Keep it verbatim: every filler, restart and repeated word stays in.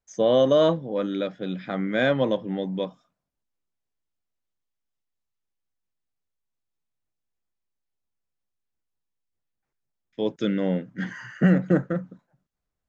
صالة ولا في الحمام ولا في المطبخ؟ في أوضة النوم.